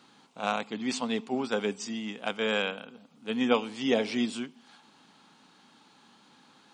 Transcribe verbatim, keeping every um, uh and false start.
euh, que lui et son épouse avaient dit, avaient donné leur vie à Jésus.